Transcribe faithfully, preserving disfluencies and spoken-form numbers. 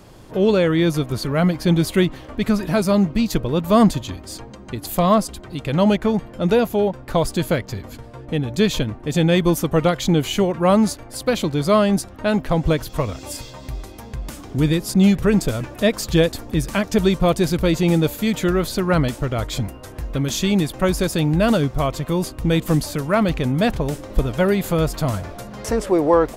all areas of the ceramics industry because it has unbeatable advantages. It's fast, economical, and therefore cost-effective. In addition, it enables the production of short runs, special designs, and complex products. With its new printer, X-Jet is actively participating in the future of ceramic production. The machine is processing nanoparticles made from ceramic and metal for the very first time. Since we work